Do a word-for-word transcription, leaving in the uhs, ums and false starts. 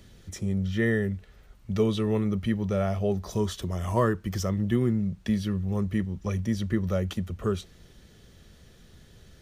and Jaren, those are one of the people that I hold close to my heart because I'm doing, these are one people, like, these are people that I keep the person.